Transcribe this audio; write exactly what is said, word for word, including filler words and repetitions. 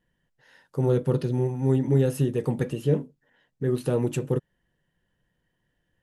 como deportes muy, muy, muy así de competición. Me gustaba mucho